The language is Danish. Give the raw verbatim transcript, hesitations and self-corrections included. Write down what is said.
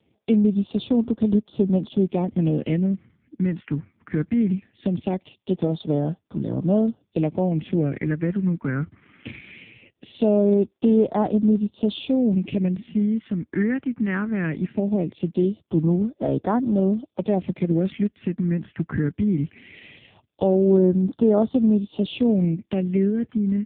En meditation, du kan lytte til, mens du er i gang med noget andet, mens du kører bil. Som sagt, det kan også være, at du laver mad, eller går en tur, eller hvad du nu gør. Så det er en meditation, kan man sige, som øger dit nærvær i forhold til det, du nu er i gang med, og derfor kan du også lytte til den, mens du kører bil. Og øh, det er også en meditation, der leder dine